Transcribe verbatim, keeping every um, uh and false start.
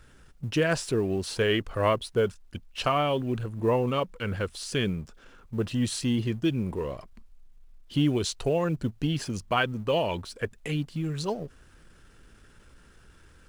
Jastor will say, perhaps, that the child would have grown up and have sinned, but you see he didn't grow up. He was torn to pieces by the dogs at eight years old.